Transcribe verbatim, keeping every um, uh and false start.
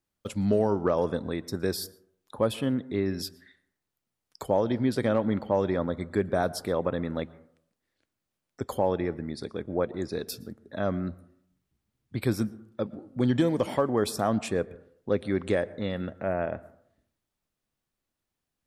much more relevantly to this question is quality of music. I don't mean quality on like a good bad scale, but I mean like the quality of the music. Like what is it? Like, um, because uh, when you're dealing with a hardware sound chip like you would get in uh,